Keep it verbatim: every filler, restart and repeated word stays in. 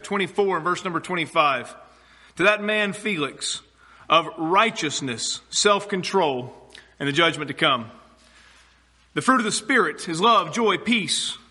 twenty-four and verse number twenty-five. To that man Felix, of righteousness, self-control, and the judgment to come. The fruit of the Spirit is love, joy, peace,